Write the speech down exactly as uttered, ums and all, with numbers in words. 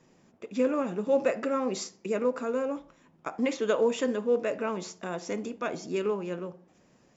yellow lah the whole background is yellow colour lor uh next to the ocean the whole background is uh sandy part is yellow yellow